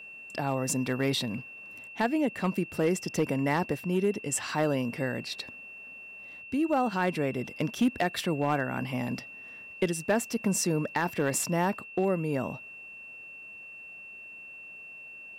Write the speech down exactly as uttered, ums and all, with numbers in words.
hours in duration. Having a comfy place to take a nap if needed is highly encouraged. Be well hydrated and keep extra water on hand. It is best to consume after a snack or meal.